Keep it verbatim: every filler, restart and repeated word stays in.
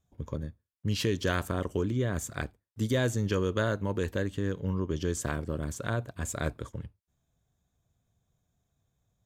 میکنه، میشه جعفر قلی اسعد. دیگه از اینجا به بعد ما بهتره که اون رو به جای سردار اسعد اسعد بخونیم.